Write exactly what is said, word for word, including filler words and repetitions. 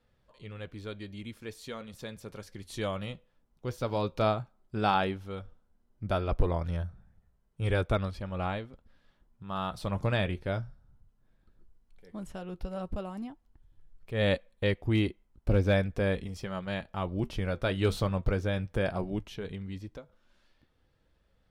in un episodio di Riflessioni senza trascrizioni, questa volta live dalla Polonia. In realtà non siamo live, ma sono con Erika. Un saluto dalla Polonia. Che è qui presente insieme a me a Łódź. In realtà io sono presente a Łódź in visita.